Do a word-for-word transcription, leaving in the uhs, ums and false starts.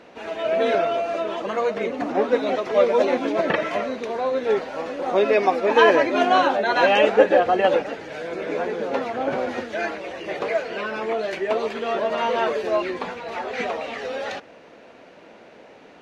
খালি আছে